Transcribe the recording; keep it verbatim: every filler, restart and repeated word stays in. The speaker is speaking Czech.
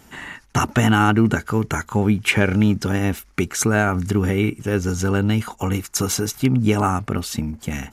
tapenádu, takový, takový černý, to je v pixle a v druhé to je ze zelených oliv. Co se s tím dělá, prosím tě?